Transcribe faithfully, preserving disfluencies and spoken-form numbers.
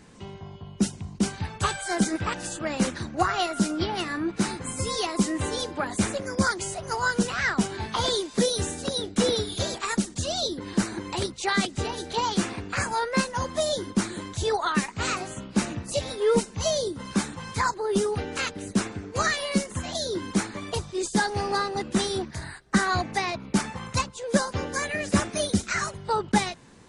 X as in X-ray, Y as in yam, Z as in zebra. Sing along, sing along now. A, B, C, D, E, F, G, H, I, J, K, L, M, N, O, P, Q, R, S, T, U, V, W, X, Y, and Z. If you sung along with me, I'll bet that you know the letters of the alphabet.